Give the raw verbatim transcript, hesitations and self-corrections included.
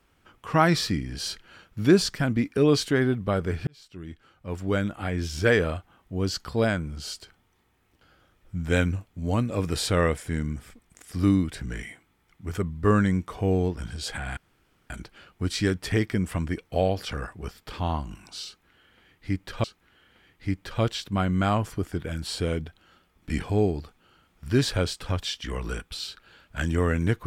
Crises. This can be illustrated by the history of when Isaiah was cleansed. Then one of the seraphim flew to me, with a burning coal in his hand, which he had taken from the altar with tongs. He, t- he touched my mouth with it and said, Behold, this has touched your lips, and your iniquity